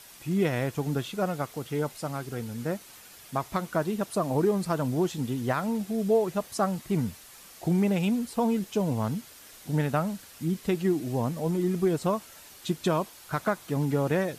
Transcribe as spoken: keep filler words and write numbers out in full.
뒤에 조금 더 시간을 갖고 재협상하기로 했는데 막판까지 협상 어려운 사정 무엇인지 양 후보 협상팀 국민의힘 성일종 의원, 국민의당 이태규 의원 오늘 일 부에서 직접 각각 연결해